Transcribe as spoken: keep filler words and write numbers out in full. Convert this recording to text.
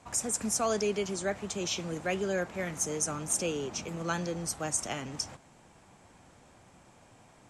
Fox has consolidated his reputation with regular appearances on stage in London's West End.